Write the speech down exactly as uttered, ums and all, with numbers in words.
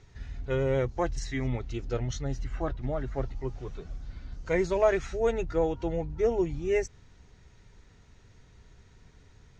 Uh, poate să fie un motiv, dar mașina este foarte moale, foarte plăcută. Ca izolare fonică, automobilul este